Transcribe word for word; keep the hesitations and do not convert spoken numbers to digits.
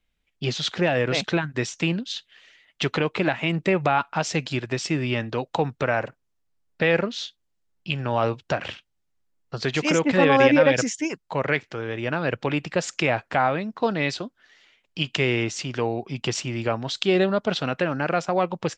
Y esos criaderos Sí. clandestinos, yo creo que la gente va a seguir decidiendo comprar perros y no adoptar. Entonces yo Sí, es creo que que eso no deberían debiera haber, existir. correcto, deberían haber políticas que acaben con eso y que si lo, y que si digamos quiere una persona tener una raza o algo, pues